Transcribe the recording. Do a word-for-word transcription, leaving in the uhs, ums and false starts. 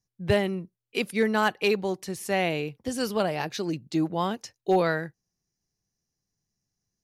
then if you're not able to say, this is what I actually do want, or